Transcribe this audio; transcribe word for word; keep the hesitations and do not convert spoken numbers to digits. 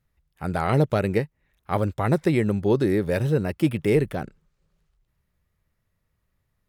அந்த ஆள பாருங்க, அவன் பணத்த எண்ணும்போது விரல நக்கிக்கிட்டே இருக்கான்.